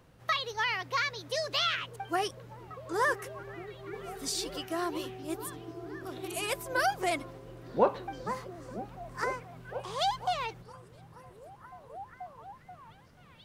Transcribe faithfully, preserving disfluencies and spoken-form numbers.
Fighting origami do that! Wait, look! The Shikigami, it's... it's moving! What? Uh, uh, hey there,